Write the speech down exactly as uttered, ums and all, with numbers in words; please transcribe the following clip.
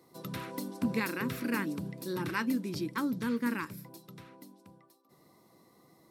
Garraf Ràdio, la ràdio digital del Garraf.